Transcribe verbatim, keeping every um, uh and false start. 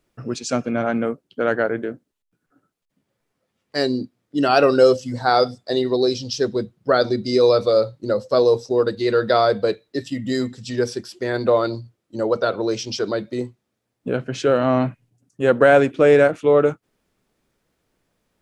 which is something that I know that I got to do. And, you know, I don't know if you have any relationship with Bradley Beal as a, you know, fellow Florida Gator guy, but if you do, could you just expand on, you know, what that relationship might be? Yeah, for sure. Um, yeah, Bradley played at Florida.